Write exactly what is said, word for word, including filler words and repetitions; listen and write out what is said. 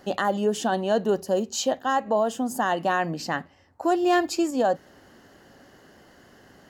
این علی و شانیا دوتایی چقدر باهاشون سرگرم میشن. کلی هم چیز یاد